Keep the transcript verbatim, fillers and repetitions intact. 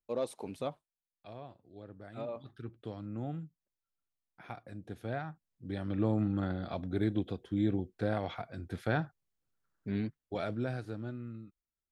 اوراسكوم صح؟ اه، و40 اه. قطر بتوع النوم حق انتفاع، بيعمل لهم ابجريد وتطوير وبتاع وحق انتفاع. امم. وقبلها زمان